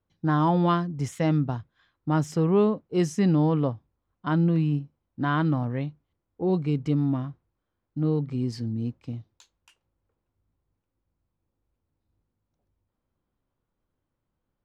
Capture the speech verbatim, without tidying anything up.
na ọnwa Disemba ma soro ezinụlọ Anụyi na-anọrị oge dị mma n'oge ezumike.